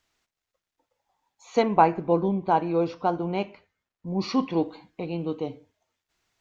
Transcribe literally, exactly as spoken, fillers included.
Zenbait boluntario euskaldunek musu-truk egin dute.